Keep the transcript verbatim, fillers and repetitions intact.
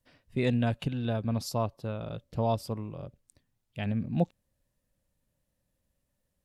في ان كل منصات التواصل يعني ممكن